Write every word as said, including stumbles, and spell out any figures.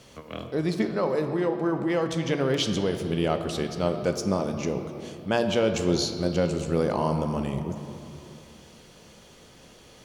Oh, well. Are these people? No, we are we're, we are two generations away from Idiocracy. It's not. That's not a joke. Matt Judge was Matt Judge was really on the money.